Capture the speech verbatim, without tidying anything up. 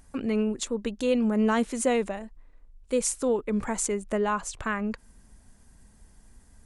something which will begin when life is over. This thought impresses the last pang.